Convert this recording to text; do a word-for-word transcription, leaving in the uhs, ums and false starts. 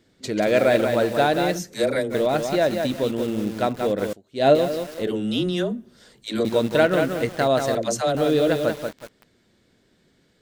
La guerra de los Balcanes, guerra en Croacia, el tipo en un campo de refugiados, era un niño, y lo encontraron, estaba, se la pasaba nueve horas para...